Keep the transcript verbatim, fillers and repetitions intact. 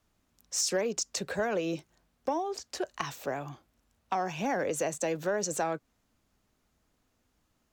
Straight to curly, bald to afro. Our hair is as diverse as our